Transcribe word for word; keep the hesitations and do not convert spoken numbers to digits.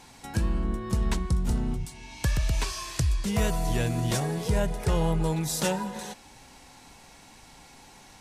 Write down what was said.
一人有一個夢想。